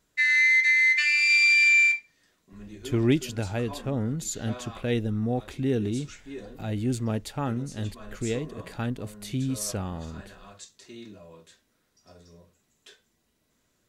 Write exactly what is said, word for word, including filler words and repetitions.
To reach the higher tones and to play them more clearly, I use my tongue and create a kind of T sound.